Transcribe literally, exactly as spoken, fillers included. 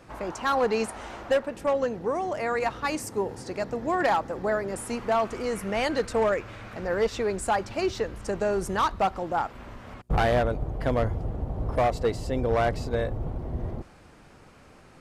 Fatalities. They're patrolling rural area high schools to get the word out that wearing a seatbelt is mandatory, and they're issuing citations to those not buckled up. I haven't come across a single accident